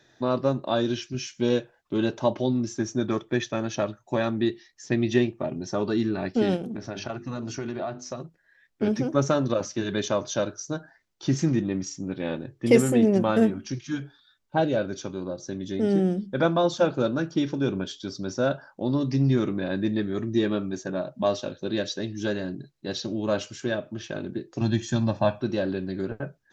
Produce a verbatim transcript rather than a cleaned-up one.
Bunlardan ayrışmış ve böyle top on listesinde dört beş tane şarkı koyan bir Sammy Cenk var. Mesela o da illaki Hmm. mesela şarkılarını şöyle bir açsan Hı böyle hı. tıklasan rastgele beş altı şarkısına kesin dinlemişsindir yani. Dinlememe Kesin ihtimali dinledim. yok. Çünkü her yerde çalıyorlar Sammy Cenk'i. Hmm. Ve ben bazı şarkılarından keyif alıyorum açıkçası mesela. Onu dinliyorum yani dinlemiyorum diyemem mesela. Bazı şarkıları gerçekten güzel yani. Gerçekten uğraşmış ve yapmış yani. Bir prodüksiyon da farklı diğerlerine göre.